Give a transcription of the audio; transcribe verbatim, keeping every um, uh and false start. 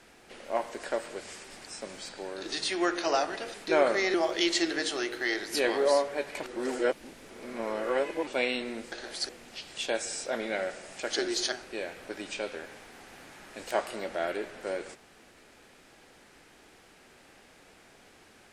off the cuff with some scores. Did you work collaborative? Did no. You create, each individually created scores? Yeah, we all had to come through. Or we're playing chess, I mean, uh, checkers, check. yeah, with each other and talking about it, but